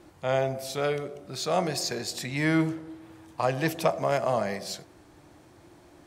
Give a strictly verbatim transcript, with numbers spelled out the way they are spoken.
And so the psalmist says, "To you I lift up my eyes."